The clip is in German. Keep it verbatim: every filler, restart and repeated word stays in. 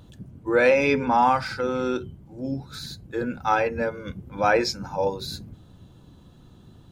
Ray Marshall wuchs in einem Waisenhaus.